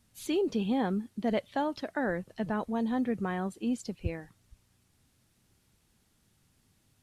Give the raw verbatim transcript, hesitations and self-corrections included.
Seemed to him that it fell to earth about one hundred miles east of here.